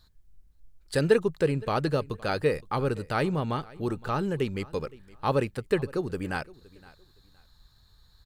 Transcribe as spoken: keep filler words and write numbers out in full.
சந்திரகுப்தரின் பாதுகாப்புக்காக அவரது தாய்மாமா ஒரு கால்நடை மேய்ப்பவர் அவரைத் தத்தெடுக்க உதவினார்.